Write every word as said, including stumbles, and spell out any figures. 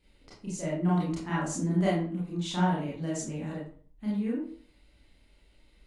he said, nodding to Alison, and then, looking shyly at Leslie, added, "And you?"